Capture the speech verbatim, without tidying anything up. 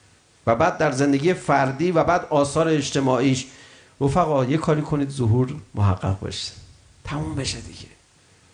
و بعد در زندگی فردی و بعد آثار اجتماعیش رفقا یه کاری کنید ظهور محقق بشه، تموم بشه دیگه.